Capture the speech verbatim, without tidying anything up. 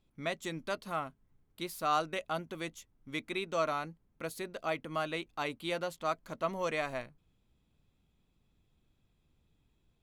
ਮੈਂ ਚਿੰਤਤ ਹਾਂ ਕਿ ਸਾਲ ਦੇ ਅੰਤ ਵਿੱਚ ਵਿਕਰੀ ਦੌਰਾਨ ਪ੍ਰਸਿੱਧ ਆਈਟਮਾਂ ਲਈ ਆਈਕੀਆ ਦਾ ਸਟਾਕ ਖਤਮ ਹੋ ਰਿਹਾ ਹੈ।